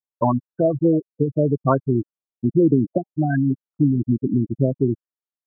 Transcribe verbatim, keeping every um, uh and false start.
on several crossover titles, including Batman Teenage Mutant Ninja Turtles,